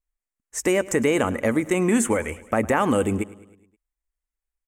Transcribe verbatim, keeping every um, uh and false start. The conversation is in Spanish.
Stay up to date on everything newsworthy by downloading the